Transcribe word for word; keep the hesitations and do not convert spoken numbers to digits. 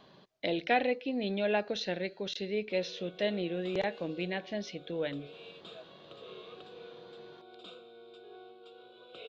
Elkarrekin inolako zerikusirik ez zuten irudiak konbinatzen zituen.